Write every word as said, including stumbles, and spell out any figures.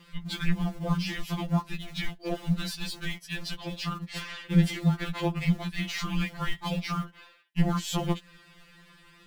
Today we'll reward you for the work that you do. All of this is baked into culture. And if you work at a company with a truly great culture, you are so much